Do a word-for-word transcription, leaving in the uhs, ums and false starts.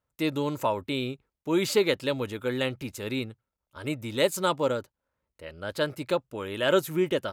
ते दोन फावटीं पयशे घेतले म्हजेकडल्यान टिचरीन आनी दिलेच ना परत, तेन्नाच्यान तिका पळयल्यारच वीट येता.